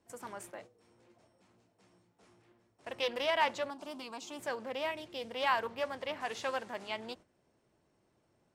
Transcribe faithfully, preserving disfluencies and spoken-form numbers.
असं समजतंय. तर केंद्रीय राज्यमंत्री देवश्री चौधरी आणि केंद्रीय आरोग्य मंत्री हर्षवर्धन यांनी